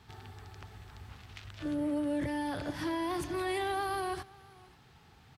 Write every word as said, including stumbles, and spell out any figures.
Ura hazmaya